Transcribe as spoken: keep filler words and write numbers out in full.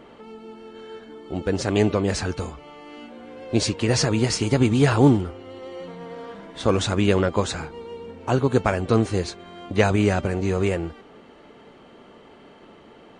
Un pensamiento me asaltó. Ni siquiera sabía si ella vivía aún. Solo sabía una cosa, algo que para entonces ya había aprendido bien.